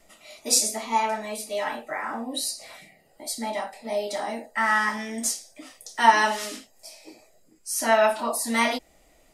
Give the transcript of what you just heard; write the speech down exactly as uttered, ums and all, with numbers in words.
This is the hair and those are the eyebrows. It's made out of Play-Doh. And um, so I've got some L E D